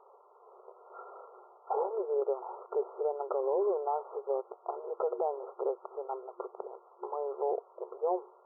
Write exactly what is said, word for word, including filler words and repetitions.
Конь верю, что сиреноголовый нас ждет. Он никогда не встретится нам на пути. Мы его убьем